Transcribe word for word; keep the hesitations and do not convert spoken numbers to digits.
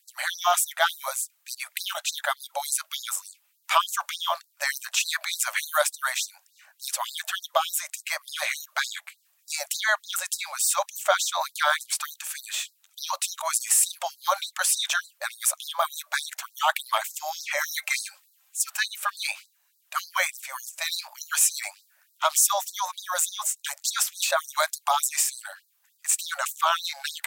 some hair loss I got was be on a check out my boys at Bosley. Pound for pound, they're the champions of hair restoration. That's why I turned to Bosley to get my hair back. The entire Bosley team was so professional and kind from start to finish. All it took was a simple one-day procedure, and I was on my way back to rocking my full hair again. So thank you from me. Don't wait if you're thinning or you're receding. I'm so thrilled with your results, I just wish I went to Bosley sooner. It's the unifying